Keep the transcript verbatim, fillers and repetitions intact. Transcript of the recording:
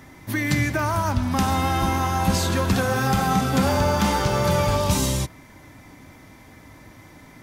Vida más, yo te amo.